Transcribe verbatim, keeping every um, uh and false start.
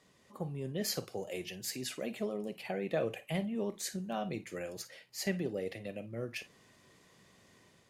Local municipal agencies regularly carried out annual tsunami drills simulating an emergency.